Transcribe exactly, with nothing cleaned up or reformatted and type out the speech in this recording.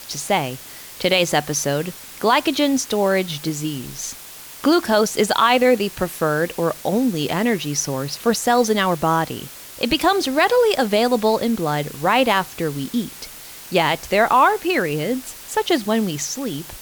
to say. Today's episode, glycogen storage disease. Glucose is either the preferred or only energy source for cells in our body. It becomes readily available in blood right after we eat. Yet there are periods, such as when we sleep,